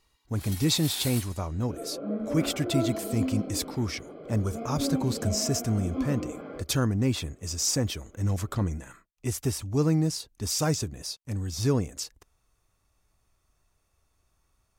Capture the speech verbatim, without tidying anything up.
When conditions change without notice, quick strategic thinking is crucial. And with obstacles consistently impending, determination is essential in overcoming them. It's this willingness, decisiveness, and resilience